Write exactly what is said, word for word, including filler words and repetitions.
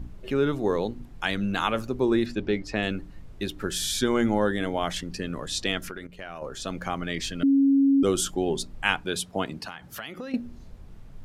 speculative world. I am not of the belief the Big Ten is pursuing Oregon and Washington or Stanford and Cal or some combination of those schools at this point in time. Frankly,